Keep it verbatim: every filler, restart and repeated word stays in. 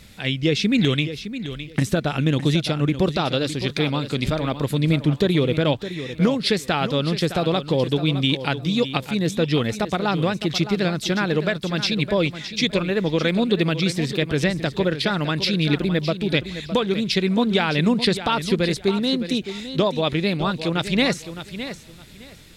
ai dieci milioni è stata, almeno così ci hanno riportato, adesso cercheremo anche di fare un approfondimento ulteriore, però non c'è stato, non c'è stato l'accordo, quindi addio a fine stagione. Sta parlando anche il C T della Nazionale, Roberto Mancini, poi ci torneremo con Raimondo De Magistris che è presente a Coverciano. Mancini, le prime battute: voglio vincere il mondiale, non c'è spazio per esperimenti. Dopo apriremo anche una finestra